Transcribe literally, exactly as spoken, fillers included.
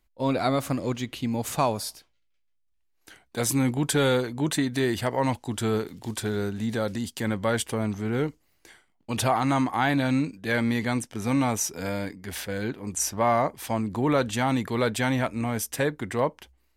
und einmal von O G Kimo Faust. Das ist eine gute, gute Idee. Ich habe auch noch gute, gute Lieder, die ich gerne beisteuern würde. Unter anderem einen, der mir ganz besonders äh, gefällt, und zwar von Gola Gianni. Gola Gianni hat ein neues Tape gedroppt